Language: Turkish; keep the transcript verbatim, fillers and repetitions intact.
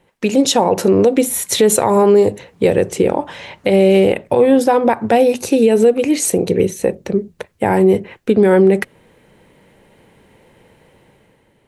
bilinçaltında bir stres anı yaratıyor. Ee, o yüzden ben, belki yazabilirsin gibi hissettim. Yani bilmiyorum ne